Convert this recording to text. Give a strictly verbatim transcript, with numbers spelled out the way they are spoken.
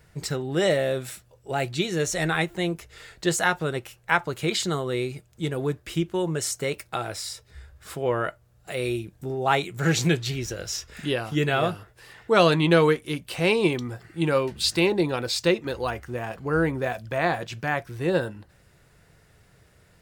to live like Jesus. And I think just applic- applicationally, you know, would people mistake us for a light version of Jesus? Yeah. You know? Yeah. Well, and you know, it, it came, you know, standing on a statement like that, wearing that badge back then.